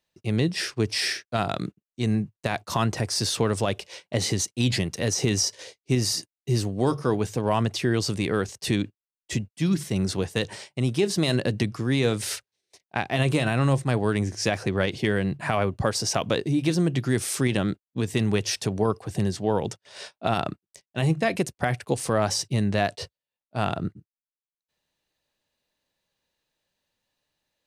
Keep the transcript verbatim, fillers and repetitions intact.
image, which um, in that context is sort of like as his agent, as his his his worker with the raw materials of the earth to to do things with it. And he gives man a degree of, and again, I don't know if my wording is exactly right here and how I would parse this out, but he gives him a degree of freedom within which to work within his world. Um, and I think that gets practical for us in that um,